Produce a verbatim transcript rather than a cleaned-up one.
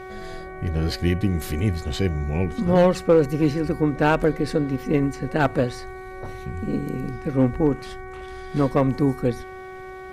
I n'has escrit infinits, no sé, molts. No? Molts, però és difícil de comptar perquè són diferents etapes i interromputs, no com tu, que